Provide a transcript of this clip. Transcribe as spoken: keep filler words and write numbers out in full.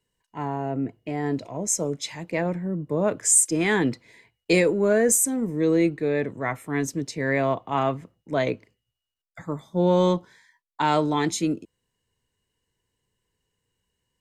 Um, and also check out her book, Stand. It was some really good reference material of like her whole uh, launching